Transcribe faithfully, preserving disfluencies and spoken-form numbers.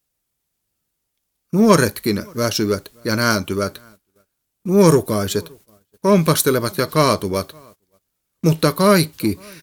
Nuoretkin väsyvät ja nääntyvät. Nuorukaiset kompastelevat ja kaatuvat. Mutta kaikki,